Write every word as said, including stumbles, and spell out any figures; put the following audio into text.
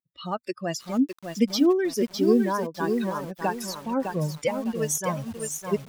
Pop the question. Pop the, question. The jewelers at jewel nile dot com have got sparkle down to a science with